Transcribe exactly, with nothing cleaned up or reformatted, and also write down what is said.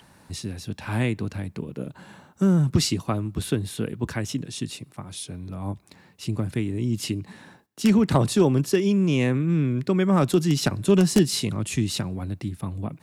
实在是太多太多的嗯不喜欢、不顺遂、不开心的事情发生了哦。新冠肺炎的疫情几乎导致我们这一年嗯都没办法做自己想做的事情，去想玩的地方玩。